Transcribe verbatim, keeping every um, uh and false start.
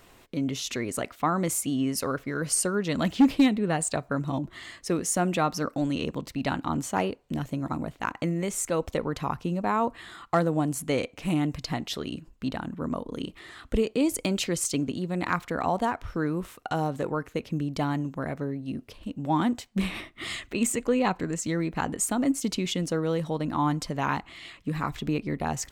industries like pharmacies, or if you're a surgeon, like you can't do that stuff from home. So some jobs are only able to be done on site. Nothing wrong with that. In this scope that we're talking about are the ones that can potentially be done remotely. But it is interesting that even after all that proof of that work that can be done wherever you can, want, basically after this year we've had, that some institutions are really holding on to that. You have to be at your desk